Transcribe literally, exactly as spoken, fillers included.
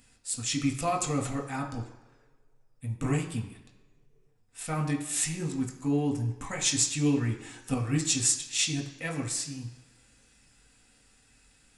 So she bethought her of her apple, and breaking it, found it filled with gold and precious jewelry, the richest she had ever seen.